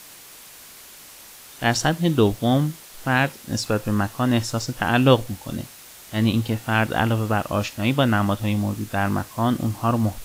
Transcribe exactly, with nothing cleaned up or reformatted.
در سطح دوم فرد نسبت به مکان احساس تعلق میکنه، یعنی اینکه فرد علاوه بر آشنایی با نمادهای موجود در مکان اونها رو